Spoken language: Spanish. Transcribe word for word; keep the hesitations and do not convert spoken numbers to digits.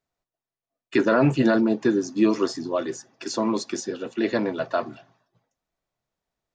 Quedarán finalmente desvíos residuales, que son los que se reflejan en la tabla.